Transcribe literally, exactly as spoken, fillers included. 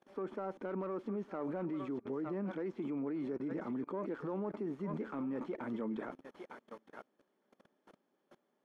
گذشته در مراسم سوگند جو بایدن رئیس جمهوری جدید آمریکا اقدامات ضد امنیتی انجام دهد.